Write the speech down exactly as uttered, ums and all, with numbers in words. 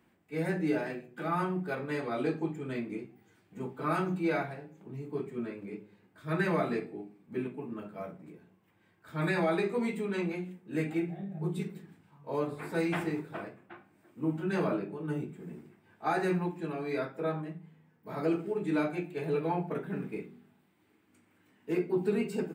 कह दिया है कि काम करने वाले को चुनेंगे, जो काम किया है उन्हीं को चुनेंगे। खाने वाले को बिल्कुल नकार दिया। खाने वाले को भी चुनेंगे लेकिन उचित और सही से खाए, लूटने वाले को नहीं चुनेंगे। आज हम लोग चुनावी यात्रा में भागलपुर जिला के कहलगांव प्रखंड के एक उत्तरी क्षेत्र